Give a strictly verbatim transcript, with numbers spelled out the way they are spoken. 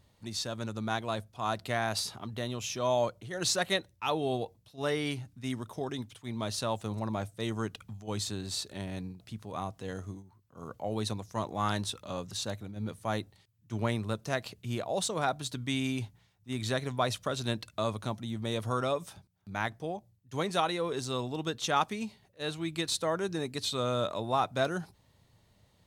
seventy-seven of the Mag Life podcast. I'm Daniel Shaw. Here in a second, I will play the recording between myself and one of my favorite voices and people out there who are always on the front lines of the Second Amendment fight, Dwayne Liptak. He also happens to be the executive vice president of a company you may have heard of, Magpul. Dwayne's audio is a little bit choppy as we get started, and it gets a, a lot better.